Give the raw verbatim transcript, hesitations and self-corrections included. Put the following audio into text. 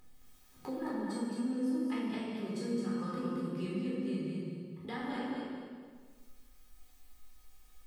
Cũng là một trong những nơi giúp anh em người chơi nhỏ có thể tìm kiếm nhiều tiền. Đã vậy,